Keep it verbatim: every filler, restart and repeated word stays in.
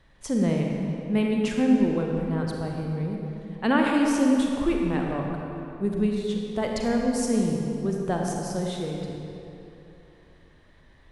The name made me tremble when pronounced by Henry, and I hastened to quit Matlock, with which that terrible scene was thus associated.